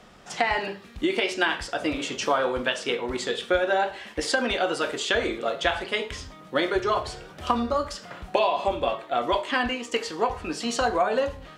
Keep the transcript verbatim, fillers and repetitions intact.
ten U K snacks I think you should try or investigate or research further. There's so many others I could show you, like Jaffa Cakes, Rainbow Drops, Humbugs, Bar Humbug, uh, rock candy, sticks of rock from the seaside where I live.